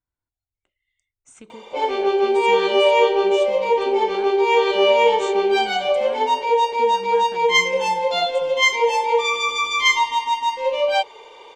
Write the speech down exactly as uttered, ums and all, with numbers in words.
Sikukuu ya Christmas husherekewa tarehe ishirini na tano kila mwaka duniani kote.